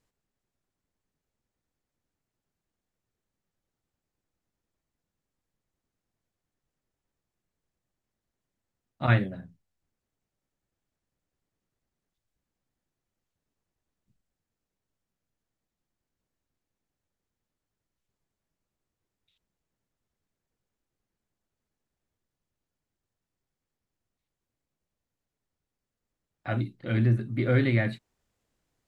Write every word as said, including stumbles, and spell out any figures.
Aynen öyle. Abi öyle bir öyle gerçekten.